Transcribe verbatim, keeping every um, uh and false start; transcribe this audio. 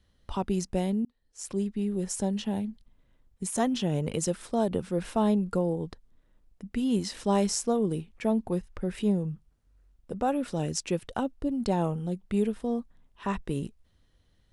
Poppies bend, sleepy with sunshine. The sunshine is a flood of refined gold. The bees fly slowly, drunk with perfume. The butterflies drift up and down like beautiful, happy